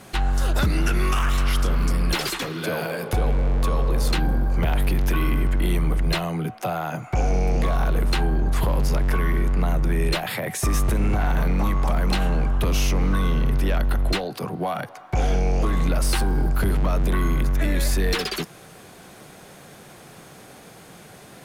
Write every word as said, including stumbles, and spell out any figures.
Что меня оставляет теплый звук, мягкий трип, и мы в нем летаем. Голливуд, вход закрыт, на дверях Axis найн. Не пойму, кто шумит, я как Уолтер Уайт. Пыль для сук, их бодрит, и все это